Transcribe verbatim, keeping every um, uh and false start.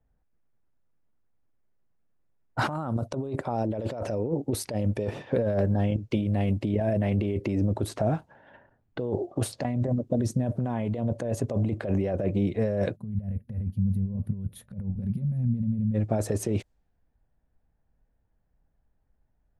हाँ मतलब वो एक आ, लड़का था वो उस टाइम पे नाइनटी नाइनटी या नाइनटी एटीज में कुछ था। तो उस टाइम पे मतलब इसने अपना आइडिया मतलब ऐसे पब्लिक कर दिया था कि अ, कोई डायरेक्टर है कि मुझे वो अप्रोच करो करके, मैं मेरे मेरे मेरे पास ऐसे